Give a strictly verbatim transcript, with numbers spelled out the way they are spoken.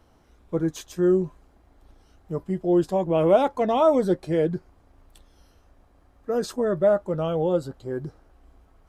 but it's true. You know, people always talk about back when I was a kid. But I swear, back when I was a kid,